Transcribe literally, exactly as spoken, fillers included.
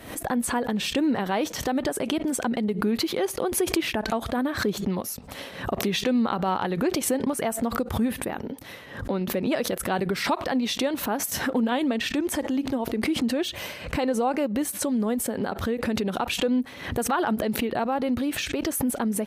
Anzahl an Stimmen erreicht, damit das Ergebnis am Ende gültig ist und sich die Stadt auch danach richten muss. Ob die Stimmen aber alle gültig sind, muss erst noch geprüft werden. Und wenn ihr euch jetzt gerade geschockt an die Stirn fasst, oh nein, mein Stimmzettel liegt noch auf dem Küchentisch, keine Sorge, bis zum neunzehnten April könnt ihr noch abstimmen. Das Wahlamt empfiehlt aber, den Brief spätestens am